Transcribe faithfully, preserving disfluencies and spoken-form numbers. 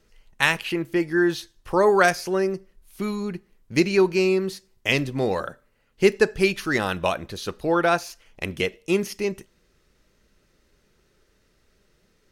action figures, pro wrestling, food, video games, and more. Hit the Patreon button to support us and get instant